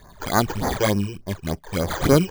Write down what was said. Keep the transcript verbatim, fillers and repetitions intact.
to answer some of my questions.